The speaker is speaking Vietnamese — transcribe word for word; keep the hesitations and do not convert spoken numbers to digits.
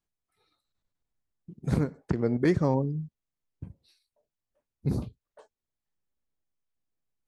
Thì mình biết thôi.